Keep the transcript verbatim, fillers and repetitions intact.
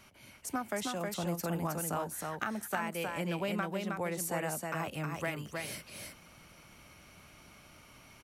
It's my first, it's my show, first twenty twenty-one, twenty twenty-one, so, so I'm, excited, I'm excited, and the way and my, the way vision, my board, vision board is set up, I am, I am ready. ready.